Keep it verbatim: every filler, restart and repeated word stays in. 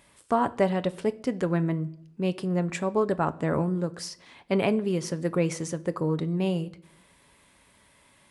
thought that had afflicted the women, making them troubled about their own looks and envious of the graces of the Golden Maid.